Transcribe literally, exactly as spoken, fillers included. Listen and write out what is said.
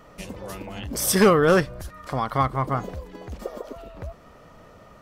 The wrong way. Still, really? Come on, come on, come on, come on.